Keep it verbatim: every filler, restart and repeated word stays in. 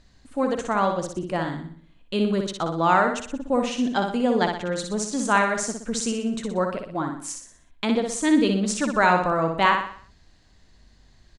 For the trial was begun, in which a large proportion of the electors was desirous of proceeding to work at once, and of sending Mister Browborough back